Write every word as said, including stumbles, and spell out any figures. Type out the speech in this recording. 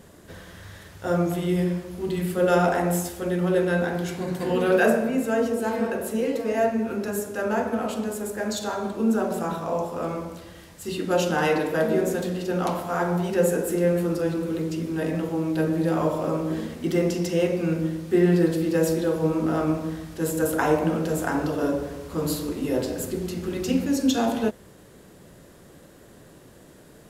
Ähm, wie Rudi Völler einst von den Holländern angespuckt wurde. Und also wie solche Sachen erzählt werden. Und das, da merkt man auch schon, dass das ganz stark mit unserem Fach auch ähm, sich überschneidet, weil wir uns natürlich dann auch fragen, wie das Erzählen von solchen kollektiven Erinnerungen dann wieder auch ähm, Identitäten bildet, wie das wiederum ähm, das, das eigene und das andere konstruiert. Es gibt die Politikwissenschaftler,